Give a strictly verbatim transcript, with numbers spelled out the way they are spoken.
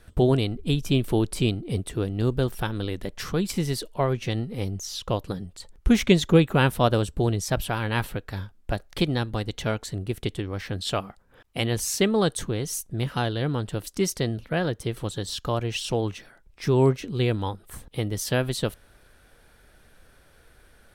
Born in eighteen fourteen into a noble family that traces its origin in Scotland. Pushkin's great-grandfather was born in sub-Saharan Africa, but kidnapped by the Turks and gifted to the Russian Tsar. In a similar twist, Mikhail Lermontov's distant relative was a Scottish soldier, George Learmonth, in the service of